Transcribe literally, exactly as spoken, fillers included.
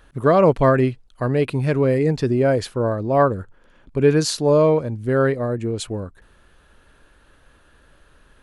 The grotto party are making headway into the ice for our larder, but it is slow and very arduous work.